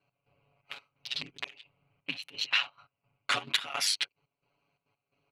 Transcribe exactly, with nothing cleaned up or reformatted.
Ich liebe dich. Ich dich auch. Kontrast.